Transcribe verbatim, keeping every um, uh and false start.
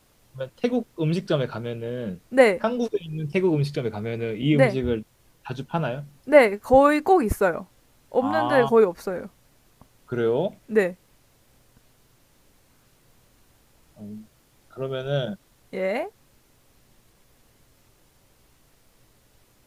그러면 태국 음식점에 가면은 네. 한국에 있는 태국 음식점에 가면은 이 네. 음식을 자주 파나요? 네. 거의 꼭 있어요. 없는 데 아, 거의 없어요. 그래요? 네. 음, 그러면은 예.